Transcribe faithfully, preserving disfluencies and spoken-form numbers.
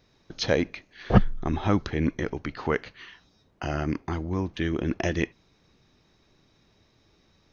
take. I'm hoping it'll be quick. Um, I will do an edit